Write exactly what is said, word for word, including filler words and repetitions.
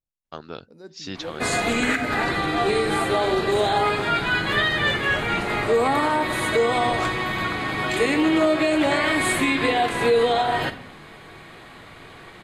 长的细长的。